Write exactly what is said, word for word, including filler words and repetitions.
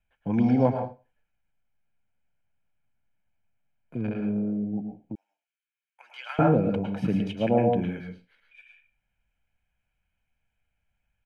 au minimum. Euh, donc c'est l'équivalent de